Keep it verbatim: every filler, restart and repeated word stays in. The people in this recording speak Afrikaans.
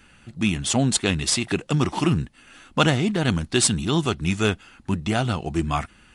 By en sonskyn is seker immer groen, maar hy het darem intussen heel wat nuwe modelle op die mark.